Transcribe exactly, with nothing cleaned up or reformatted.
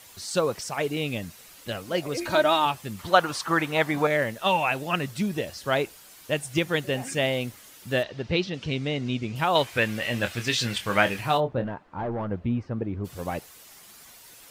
was so exciting, and the leg was cut off and blood was squirting everywhere, and oh, I want to do this, right? That's different than saying the the patient came in needing help, and and the physicians provided help, and I, I want to be somebody who provides